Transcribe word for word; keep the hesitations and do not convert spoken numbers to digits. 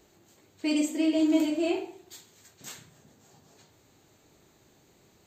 फिर स्त्रीलिंग में देखिए